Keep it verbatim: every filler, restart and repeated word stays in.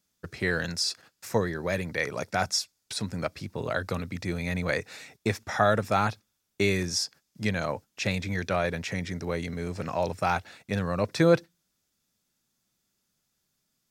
appearance for your wedding day. Like that's something that people are going to be doing anyway. If part of that is, you know, changing your diet and changing the way you move and all of that in the run up to it,